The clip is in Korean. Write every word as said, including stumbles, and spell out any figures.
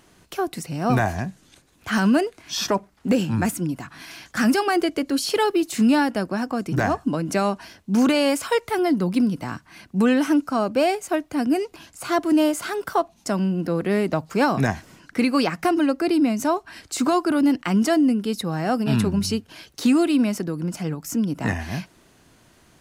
켜두세요. 네. 다음은 시럽. 네, 음. 맞습니다. 강정 만들 때 또 시럽이 중요하다고 하거든요. 네. 먼저 물에 설탕을 녹입니다. 물 한 컵에 설탕은 사분의 삼 컵 정도를 넣고요. 네. 그리고 약한 불로 끓이면서 주걱으로는 안 젓는 게 좋아요. 그냥 음. 조금씩 기울이면서 녹이면 잘 녹습니다. 네.